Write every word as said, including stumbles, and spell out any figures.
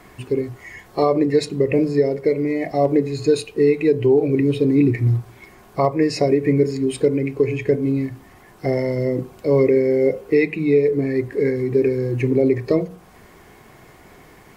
करें। आपने just buttons याद करने हैं, आपने जिस जस्ट एक या दो उंगलियों से नहीं लिखना, आपने सारी फिंगर्स यूज़ करने की कोशिश करनी है। आ, और एक ये मैं एक इधर जुमला लिखता हूँ।